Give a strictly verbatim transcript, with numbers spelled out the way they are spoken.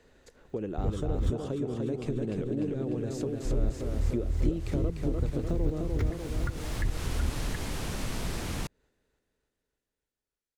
وللآخرة خير لك من الأولى ولسوف يؤتيك ربك فترضى.